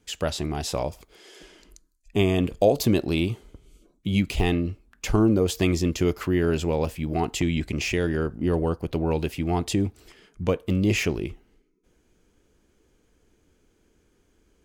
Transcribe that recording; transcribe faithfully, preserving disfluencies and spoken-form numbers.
expressing myself. And ultimately, you can turn those things into a career as well if you want to. You can share your, your work with the world if you want to. But initially,